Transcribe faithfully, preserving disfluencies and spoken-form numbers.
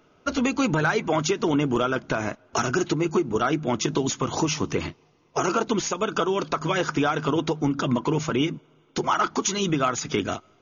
अगर तुम्हें कोई भलाई पहुंचे तो उन्हें बुरा लगता है, और अगर तुम्हें कोई बुराई पहुंचे तो उस पर खुश होते हैं। और अगर तुम सब्र करो और तकवा इख्तियार करो तो उनका मकरो फरेब तुम्हारा कुछ नहीं बिगाड़ सकेगा।